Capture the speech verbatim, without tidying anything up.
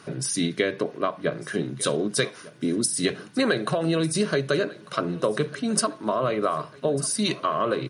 人士嘅獨立人權組織表示啊，呢名抗議女子係第一頻道嘅編輯瑪麗娜·奧斯瓦尼。